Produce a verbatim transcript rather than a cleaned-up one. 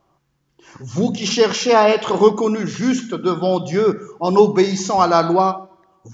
Vous qui cherchez à être reconnus justes devant Dieu en obéissant à la loi,